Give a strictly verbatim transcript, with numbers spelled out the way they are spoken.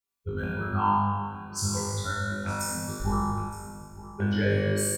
The men were gone, so turned back to the world. The Jays